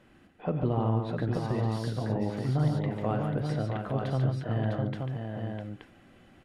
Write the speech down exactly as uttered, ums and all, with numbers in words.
Her blouse consists of ninety-five percent cotton and